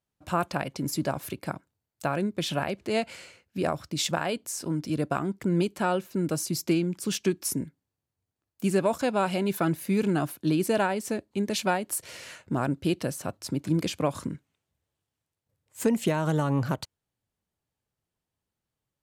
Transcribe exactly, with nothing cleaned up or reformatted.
Apartheid in Südafrika. Darin beschreibt er, wie auch die Schweiz und ihre Banken mithalfen, das System zu stützen. Diese Woche war Henny van Vuuren auf Lesereise in der Schweiz. Maren Peters hat mit ihm gesprochen. Fünf Jahre lang hat